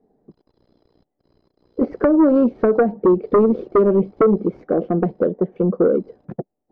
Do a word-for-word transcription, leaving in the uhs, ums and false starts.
Ysgolheicthodd wledig dwy filltir ar y Ystum Ysgol Llanbedr, Dyffryn Clwyd.